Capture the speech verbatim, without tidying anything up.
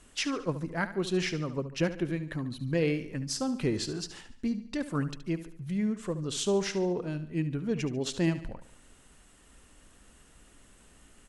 The nature of the acquisition of objective incomes may, in some cases, be different if viewed from the social and individual standpoint.